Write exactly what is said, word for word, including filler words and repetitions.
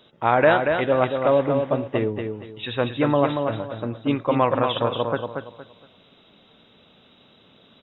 Ara era l'escala d'un panteu i se sentia malestar, sentint com el ressò repetia.